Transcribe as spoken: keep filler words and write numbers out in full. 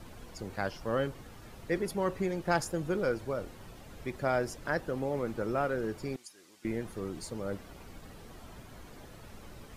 some cash for him. Maybe it's more appealing to Aston Villa as well, because at the moment a lot of the teams that would be in for someone like